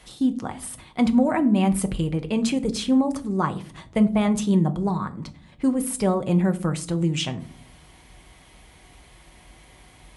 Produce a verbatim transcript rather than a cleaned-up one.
heedless and more emancipated into the tumult of life than Fantine the blonde, who was still in her first illusion.